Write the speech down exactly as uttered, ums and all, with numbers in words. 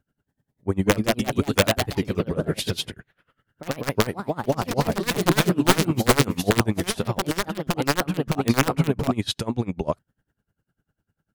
when you got to eat with that particular brother or sister. Right, right. Why? Why? Why? You're learning more than more than yourself. And you're not going to put any stumbling block.